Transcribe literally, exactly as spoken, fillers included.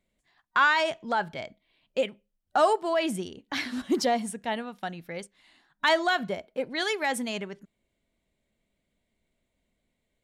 I loved it. It, oh Boise, which is kind of a funny phrase. I loved it. It really resonated with me.